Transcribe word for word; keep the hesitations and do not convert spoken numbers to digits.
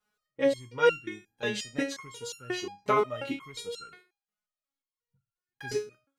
Yes, maybe they should next Christmas special don't make it Christmas Day. Because it